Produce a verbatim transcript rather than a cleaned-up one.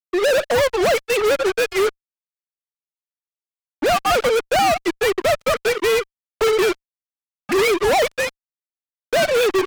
You got all the right things within you. Now I will now you think about something here. When you do the right thing, that is